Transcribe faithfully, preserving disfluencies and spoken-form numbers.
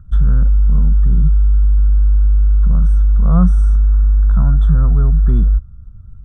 Counter will be plus plus. Counter will be